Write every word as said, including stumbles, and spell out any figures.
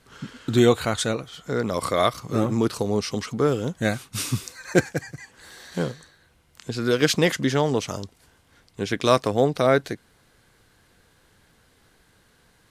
Dat doe je ook graag zelf? Uh, nou, graag. Ja. Het moet gewoon soms gebeuren. Hè? Ja. ja. Dus er is niks bijzonders aan. Dus ik laat de hond uit. Ik